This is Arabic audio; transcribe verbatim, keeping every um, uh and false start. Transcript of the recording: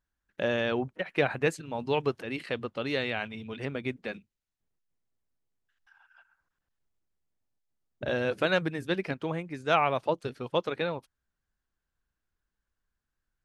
آه، وبتحكي احداث الموضوع بتاريخ بطريقه يعني ملهمه جدا. آه، فانا بالنسبه لي كان توم هانكس ده على فتره في فتره كده